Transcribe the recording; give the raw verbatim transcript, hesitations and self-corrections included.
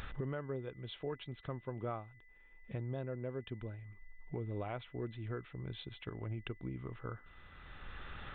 Remember that misfortunes come from God, and men are never to blame, were the last words he heard from his sister when he took leave of her.